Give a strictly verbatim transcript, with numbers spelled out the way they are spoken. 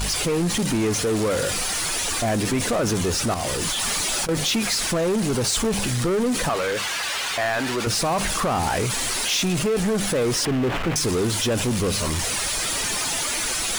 came to be as they were, and because of this knowledge, her cheeks flamed with a swift burning color, and with a soft cry, she hid her face in Miss Priscilla's gentle bosom.